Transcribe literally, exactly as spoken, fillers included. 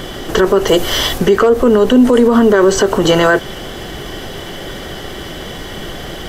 যাত্রাপথে বিকল্প নতুন পরিবহন ব্যবস্থা খুঁজে নেওয়ার